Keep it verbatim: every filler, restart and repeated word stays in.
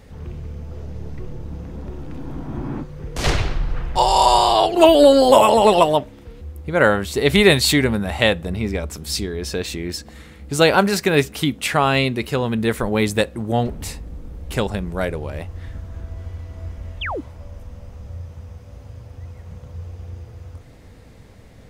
Oh! He better, if he didn't shoot him in the head, then he's got some serious issues. He's like, I'm just gonna keep trying to kill him in different ways that won't kill him right away.